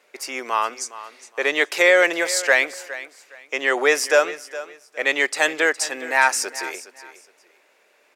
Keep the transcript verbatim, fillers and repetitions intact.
to you, moms, that in your care and in your strength, in your wisdom and in your tender tenacity,